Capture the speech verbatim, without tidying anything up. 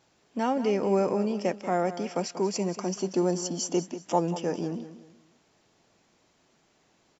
Now they will only get priority for schools in the constituencies they volunteer in.